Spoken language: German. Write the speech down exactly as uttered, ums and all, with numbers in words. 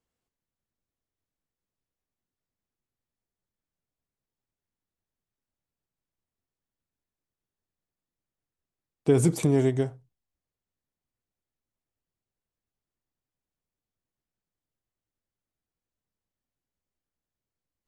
Der siebzehnjährige.